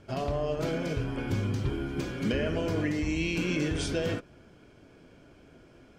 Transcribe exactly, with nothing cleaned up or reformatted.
Memories that